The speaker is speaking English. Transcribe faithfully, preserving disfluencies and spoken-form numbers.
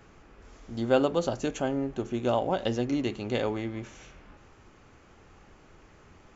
developers are still trying to figure out what exactly they can get away with